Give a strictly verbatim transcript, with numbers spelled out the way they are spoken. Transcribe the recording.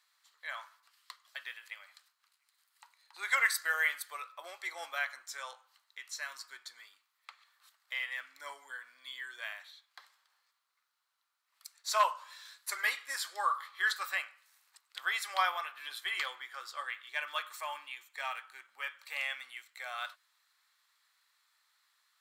you know, I did it anyway. It was a good experience, but I won't be going back until it sounds good to me. And I'm nowhere near that. So, to make this work, here's the thing. The reason why I want to do this video, because, alright, you got a microphone, you've got a good webcam, and you've got